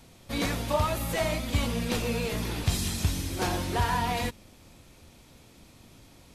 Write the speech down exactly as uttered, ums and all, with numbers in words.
You've forsaken me, my life.